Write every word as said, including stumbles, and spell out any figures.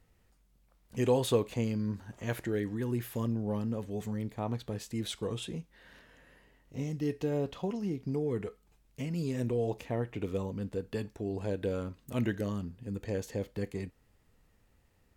It also came after a really fun run of Wolverine comics by Steve Scroce, and it uh, totally ignored any and all character development that Deadpool had uh, undergone in the past half decade.